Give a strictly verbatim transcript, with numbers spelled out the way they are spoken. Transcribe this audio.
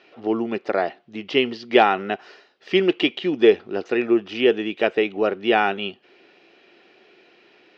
volume tre di James Gunn, film che chiude la trilogia dedicata ai Guardiani.